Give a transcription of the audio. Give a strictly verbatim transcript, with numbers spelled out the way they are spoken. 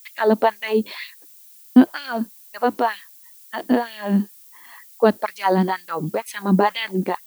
Kalau pandai heeh, nggak apa-apa. Heeh. Kuat perjalanan dompet sama badan, Kak.